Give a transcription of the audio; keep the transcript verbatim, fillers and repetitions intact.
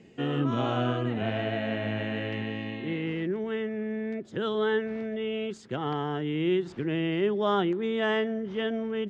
In winter when the sky is grey, why we engine with